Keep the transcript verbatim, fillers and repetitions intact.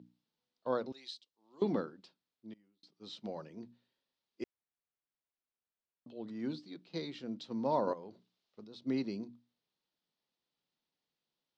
or at least rumored news this morning, will use the occasion tomorrow for this meeting